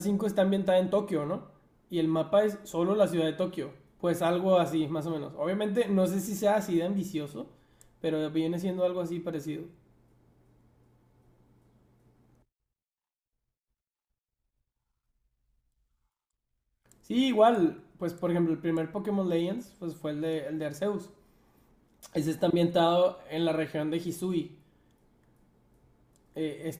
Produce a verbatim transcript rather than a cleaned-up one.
cinco está ambientada en Tokio, ¿no? Y el mapa es solo la ciudad de Tokio. Pues algo así, más o menos. Obviamente, no sé si sea así de ambicioso, pero viene siendo algo así parecido. Sí, igual, pues por ejemplo, el primer Pokémon Legends pues, fue el de, el de Arceus. Ese está ambientado en la región de Hisui. Eh, es-